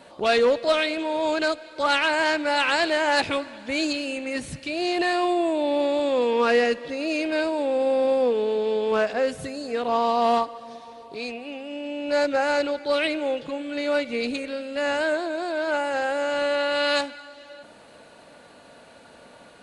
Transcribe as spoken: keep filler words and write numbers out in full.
ويطعمون الطعام على حبه مسكينا ويتيما وأسيرا إنما نطعمكم لوجه الله